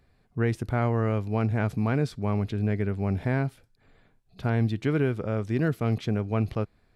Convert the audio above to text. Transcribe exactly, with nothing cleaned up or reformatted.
raised to the power of one half minus one, which is negative one half, times the derivative of the inner function of one plus